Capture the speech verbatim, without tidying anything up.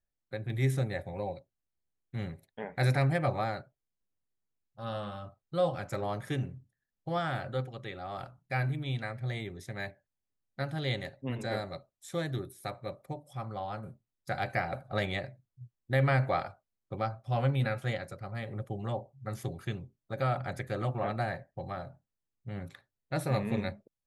เป็นพื้นที่ส่วนใหญ่ของโลกอะอืมอาจจะอ่าทำให้แบบว่าเอ่อโลกอาจจะร้อนขึ้นเพราะว่าโดยปกติแล้วอ่ะการที่มีน้ำทะเลอยู่ใช่ไหมน้ำทะเลเนี่ยมันจะอืมครับแบบช่วยดูดซับแบบพวกความร้อนจากอากาศอะไรเงี้ยได้มากกว่าถูกป่ะพอไม่มีน้ำทะเลอาจจะทำให้อุณหภูมิโลกมันสูงขึ้นแล้วก็อาจจะเกิดโลกร้อนได้ครับผมว่าอืมแล้วสำหรับอืม คุณนะ